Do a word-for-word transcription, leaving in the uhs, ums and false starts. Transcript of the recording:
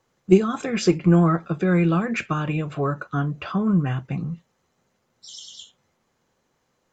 The authors ignore a very large body of work on tone mapping.